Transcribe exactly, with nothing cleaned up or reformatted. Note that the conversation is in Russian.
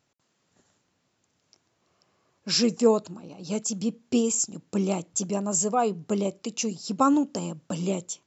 живет моя я тебе песню блядь тебя называю блядь ты че ебанутая блядь